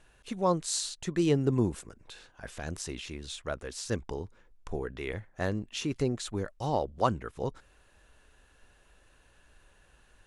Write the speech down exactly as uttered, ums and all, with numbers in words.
He wants to be in the movement. I fancy she's rather simple, poor dear, and she thinks we're all wonderful.